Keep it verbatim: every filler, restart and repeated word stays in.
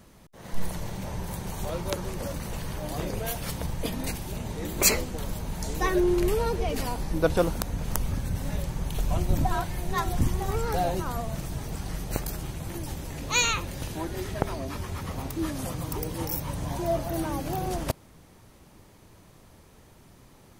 इधर चलो।